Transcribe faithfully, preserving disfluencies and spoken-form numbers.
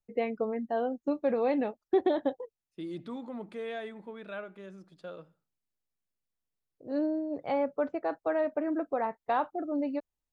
que te han comentado, súper bueno. Sí, ¿y tú como que hay un hobby raro que hayas escuchado? Mm, eh, por si acá, por, por ejemplo, por acá, por donde yo